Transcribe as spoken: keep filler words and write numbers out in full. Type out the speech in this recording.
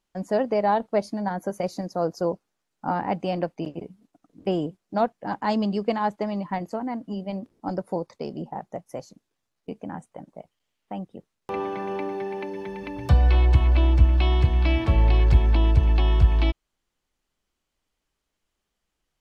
answer. There are question and answer sessions also uh, at the end of the day. Not, uh, I mean, you can ask them in hands-on, and even on the fourth day we have that session. You can ask them there. Thank you.